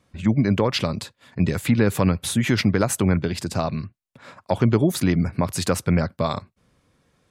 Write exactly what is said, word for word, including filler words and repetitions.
Jugend in Deutschland, in der viele von psychischen Belastungen berichtet haben. Auch im Berufsleben macht sich das bemerkbar.